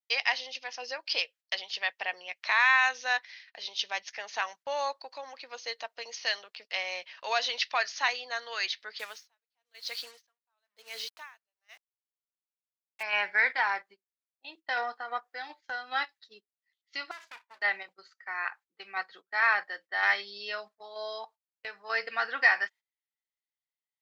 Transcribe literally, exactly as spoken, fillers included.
E a gente vai fazer o quê? A gente vai para minha casa, a gente vai descansar um pouco, como que você tá pensando? que é... Ou a gente pode sair na noite, porque você sabe que a noite aqui em São Paulo é bem agitada, né? É verdade. Então, eu tava pensando aqui. Se você puder me buscar de madrugada, daí eu vou, eu vou ir de madrugada.